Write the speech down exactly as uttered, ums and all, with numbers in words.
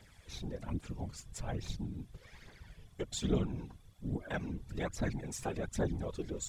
in Anführungszeichen Y U M, Leerzeichen Insta, Leerzeichen Nautilus